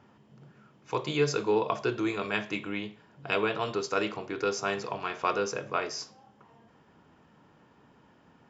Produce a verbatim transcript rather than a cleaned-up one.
Forty years ago, after doing a math degree, I went on to study computer science on my father's advice.